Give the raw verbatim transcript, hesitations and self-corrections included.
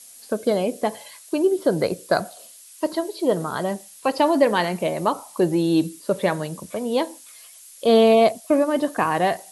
sto pianeta. Quindi mi son detta: "Facciamoci del male, facciamo del male anche a Emma, così soffriamo in compagnia e proviamo a giocare."